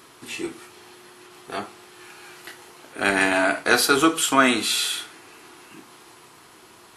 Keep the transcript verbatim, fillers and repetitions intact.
Tipo, tá? É, essas opções